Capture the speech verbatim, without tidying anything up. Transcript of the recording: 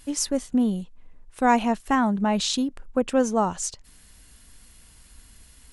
Peace with me, for I have found my sheep which was lost.